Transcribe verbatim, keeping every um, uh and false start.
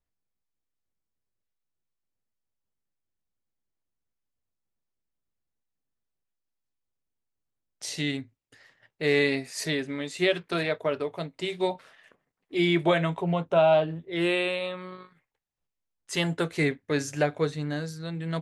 Sí, eh, sí, es muy cierto, de acuerdo contigo. Y bueno, como tal, em, siento que pues la cocina es donde uno